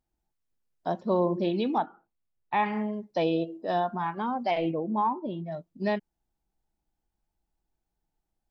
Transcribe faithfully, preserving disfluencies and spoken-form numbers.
Ờ, Thường thì nếu mà ăn tiệc ờ, mà nó đầy đủ món thì được, nên